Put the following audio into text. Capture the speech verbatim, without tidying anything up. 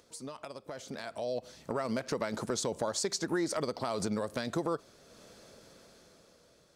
It's not out of the question at all around Metro Vancouver so far. Six degrees under the clouds in North Vancouver.